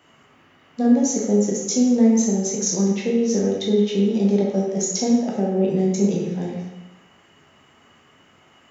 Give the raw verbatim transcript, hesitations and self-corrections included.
Number sequence is T nine seven six one three zero two G and date of birth is tenth of February nineteen eighty-five.